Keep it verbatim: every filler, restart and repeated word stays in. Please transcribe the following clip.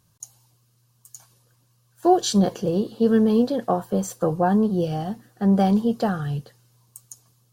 Fortunately, he remained in office for one year and then he died.